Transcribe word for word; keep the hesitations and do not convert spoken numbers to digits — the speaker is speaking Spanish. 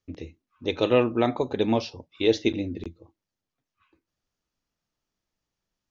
De color blanco cremoso y es cilíndrico.